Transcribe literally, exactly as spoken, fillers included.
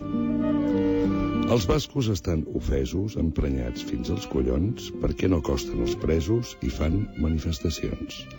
Els bascos estan ofesos, emprenyats fins als collons, perquè no costen els presos i fan manifestacions.